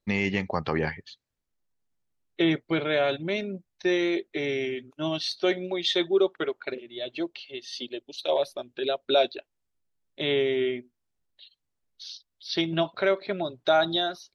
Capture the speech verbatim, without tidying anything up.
ella en cuanto a viajes? Eh, pues realmente eh, no estoy muy seguro, pero creería yo que sí le gusta bastante la playa. Eh, sí, no creo que montañas,